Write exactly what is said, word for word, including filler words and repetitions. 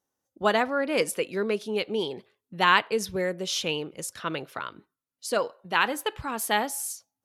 whatever it is that you're making it mean, that is where the shame is coming from. So that is the process.